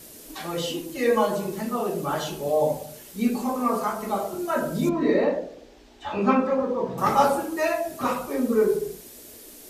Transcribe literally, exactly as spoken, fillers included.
어, 쉽게만 지금 생각하지 마시고 이 코로나 사태가 끝난 이후에 정상적으로 또 돌아갔을 때 그 학부형들을